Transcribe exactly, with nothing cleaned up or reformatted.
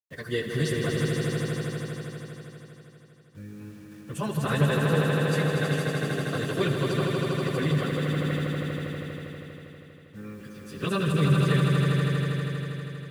약간 그게 그게 제일 맛있어요. 음, 그럼 처음부터 다 알면 되는데 시간 나는 이제 오히려 못 걸리죠. 걸리는 거 아니에요. 음, 그치. 이런 사람들 중에 있는데